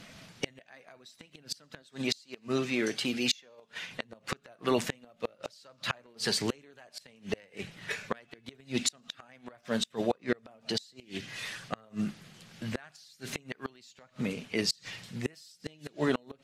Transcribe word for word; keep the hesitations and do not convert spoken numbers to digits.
And I, I was thinking of sometimes when you see a movie or a T V show and they'll put that little thing up, a, a subtitle that says later that same day, right? They're giving you some time reference for what you're about to see. Um, that's the thing that really struck me, is this thing that we're going to look